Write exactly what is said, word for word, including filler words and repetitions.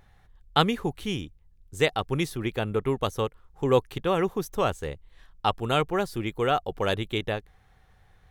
আমি সুখী যে আপুনি চুৰিকাণ্ডটোৰ পাছত সুৰক্ষিত আৰু সুস্থ আছে। আপোনাৰ পৰা চুৰি কৰা অপৰাধীকেইটাক